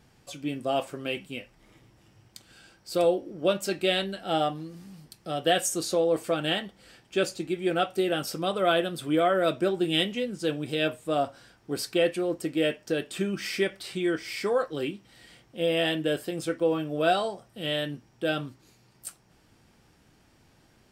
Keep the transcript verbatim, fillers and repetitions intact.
to be involved for making it. So once again, um, uh, that's the solar front end. Just to give you an update on some other items, we are uh, building engines, and we have uh, we're scheduled to get uh, two shipped here shortly, and uh, things are going well. And um,